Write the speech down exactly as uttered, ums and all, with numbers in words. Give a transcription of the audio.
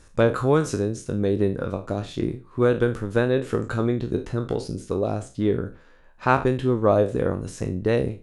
By a coincidence, the maiden of Akashi, who had been prevented from coming to the temple since the last year, happened to arrive there on the same day.